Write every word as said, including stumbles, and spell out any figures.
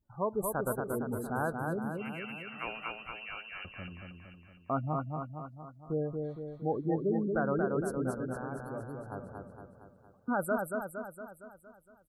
ها به سبب علم فرد آنها که معجزه‌ای برای اطمینان قلب ظاهر کردند. حضرت